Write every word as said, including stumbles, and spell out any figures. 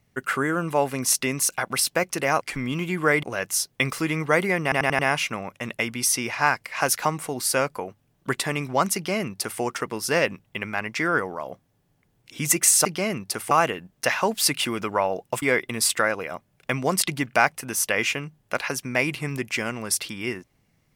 a career involving stints at respected out community radio outlets, including Radio National and A B C Hack, has come full circle, returning once again to four Z Z Z in a managerial role. He's excited again to fight to help secure the role of radio in Australia and wants to give back to the station that has made him the journalist he is.